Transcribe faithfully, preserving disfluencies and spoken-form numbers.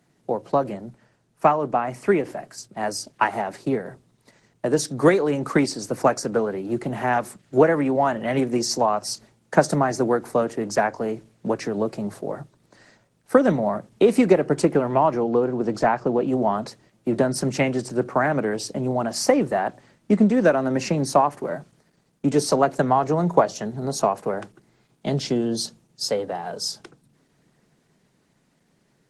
or plugin, followed by three effects, as I have here. Now, this greatly increases the flexibility. You can have whatever you want in any of these slots, customize the workflow to exactly what you're looking for. Furthermore, if you get a particular module loaded with exactly what you want, you've done some changes to the parameters, and you want to save that, you can do that on the machine software. You just select the module in question in the software and choose Save As.